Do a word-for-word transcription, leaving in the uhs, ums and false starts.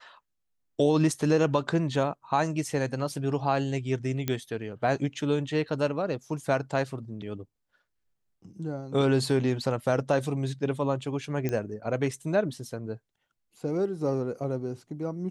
O listelere bakınca hangi senede nasıl bir ruh haline girdiğini gösteriyor. Ben üç yıl önceye kadar var ya full Ferdi Tayfur dinliyordum. Yani Öyle söyleyeyim sana. Ferdi Tayfur müzikleri falan çok hoşuma giderdi. Arabesk dinler misin sen de? severiz ara- arabeski. Ben